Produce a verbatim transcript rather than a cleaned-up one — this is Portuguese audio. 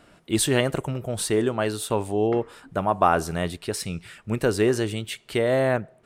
Isso já entra como um conselho, mas eu só vou dar uma base, né? De que, assim, muitas vezes a gente quer